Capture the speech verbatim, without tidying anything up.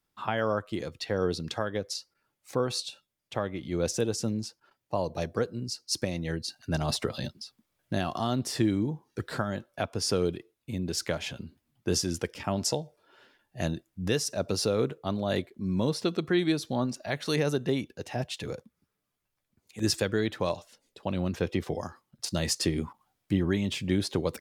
hierarchy of terrorism targets. First, target U S citizens, followed by Britons, Spaniards, and then Australians. Now, on to the current episode in discussion. This is the Council, and this episode, unlike most of the previous ones, actually has a date attached to it. It is February twelfth, twenty-one fifty-four. It's nice to be reintroduced to what the